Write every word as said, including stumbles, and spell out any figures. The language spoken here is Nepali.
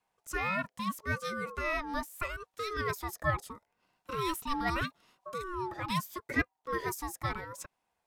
चार तीस बजे उठ्दा म शान्ति महसुस गर्छु र यसले मलाई दिनभरि सुखद महसुस गराउँछ।